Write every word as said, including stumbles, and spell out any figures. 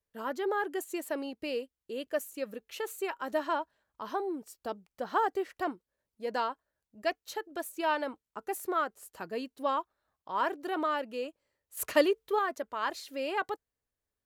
राजमार्गस्य समीपे एकस्य वृक्षस्य अधः अहं स्तब्धः अतिष्ठम्, यदा गच्छत् बस्यानम् अकस्मात् स्थगयित्वा आर्द्रमार्गे स्खलित्वा च पार्श्वे अपतत्।